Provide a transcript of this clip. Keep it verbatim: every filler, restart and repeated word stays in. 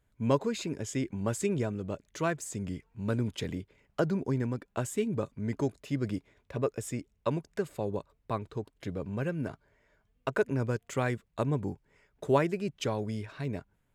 ꯃꯈꯣꯏꯁꯤꯡ ꯑꯁꯤ ꯃꯁꯤꯡ ꯌꯥꯝꯂꯕ ꯇ꯭ꯔꯥꯏꯕꯁꯤꯡꯒꯤ ꯃꯅꯨꯡ ꯆꯜꯂꯤ, ꯑꯗꯨꯝ ꯑꯣꯏꯅꯃꯛ ꯑꯁꯦꯡꯕ ꯃꯤꯀꯣꯛ ꯊꯤꯕꯒꯤ ꯊꯕꯛ ꯑꯁꯤ ꯑꯃꯨꯛꯇ ꯐꯥꯎꯕ ꯄꯥꯡꯊꯣꯛꯇ꯭ꯔꯤꯕ ꯃꯔꯝꯅ ꯑꯀꯛꯅꯕ ꯇ꯭ꯔꯥꯏꯕ ꯑꯃꯕꯨ ꯈ꯭ꯋꯥꯏꯗꯒꯤ ꯆꯥꯎꯏ ꯍꯥꯏꯅ